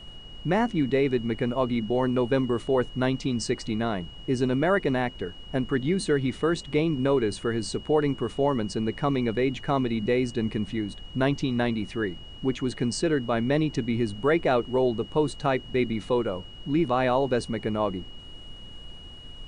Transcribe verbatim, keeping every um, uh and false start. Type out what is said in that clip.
Matthew David McConaughey, born November fourth, nineteen sixty-nine, is an American actor and producer. He first gained notice for his supporting performance in the coming-of-age comedy Dazed and Confused, nineteen ninety-three, which was considered by many to be his breakout role. The Post type baby photo, Levi Alves McConaughey.